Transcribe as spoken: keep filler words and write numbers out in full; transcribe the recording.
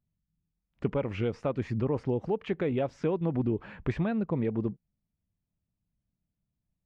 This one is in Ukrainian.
Тепер вже в статусі дорослого хлопчика я все одно буду письменником, я буду